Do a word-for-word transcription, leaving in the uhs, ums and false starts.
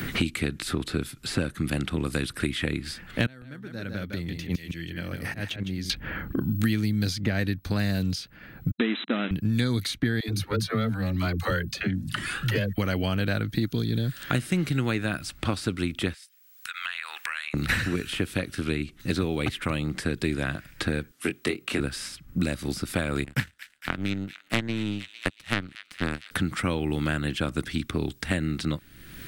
he could sort of circumvent all of those cliches. And I remember that about being a teenager, you know, like hatching these really misguided plans based on no experience whatsoever on my part to get what I wanted out of people, you know? I think in a way that's possibly just the male brain, which effectively is always trying to do that to ridiculous levels of failure. I mean, any attempt to control or manage other people tends not